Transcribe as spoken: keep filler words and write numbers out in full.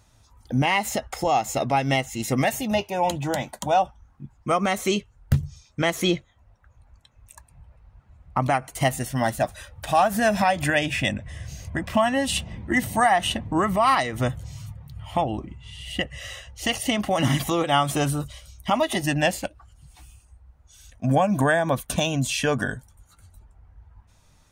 Mass Plus by Messi. So Messi, make your own drink. Well, well, Messi, Messi. I'm about to test this for myself. Positive hydration. Replenish, refresh, revive. Holy shit. sixteen point nine fluid ounces. How much is in this? One gram of cane sugar.